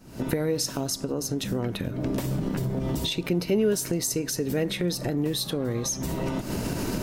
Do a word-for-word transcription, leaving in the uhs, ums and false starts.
various hospitals in Toronto. She continuously seeks adventures and new stories